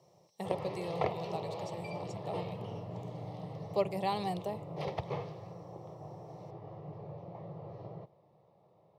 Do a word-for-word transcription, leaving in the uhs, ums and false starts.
he repetido los comentarios que se dicen acerca de mí. Porque realmente